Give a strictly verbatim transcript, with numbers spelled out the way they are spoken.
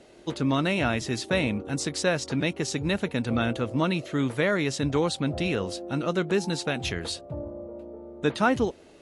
to monetize his fame and success to make a significant amount of money through various endorsement deals and other business ventures. The title